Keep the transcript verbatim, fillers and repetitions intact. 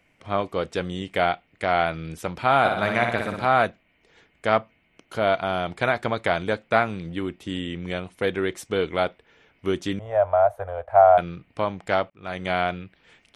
เฮาก็จะมีการสัมภาษณ์รายงานการสัมภาษณ์กับคณะกรรมการเลือกตั้งอยู่ที่เมืองเฟรเดริกส์เบิร์กรัฐเวอร์จิเนียมาเสนอทานพร้อมกับรายงาน